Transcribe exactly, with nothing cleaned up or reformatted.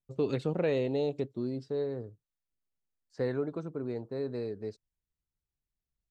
Tú- Esos rehenes que tú dices, ser el único superviviente de, de eso.